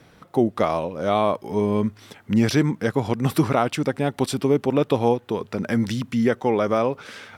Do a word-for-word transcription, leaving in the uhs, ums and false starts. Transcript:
koukal. Já uh, měřím jako hodnotu hráčů tak nějak pocitově podle toho, to, ten M V P jako level